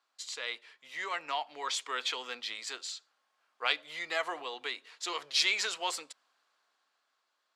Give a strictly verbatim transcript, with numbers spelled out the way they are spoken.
say you are not more spiritual than Jesus, right? You never will be. So if Jesus wasn't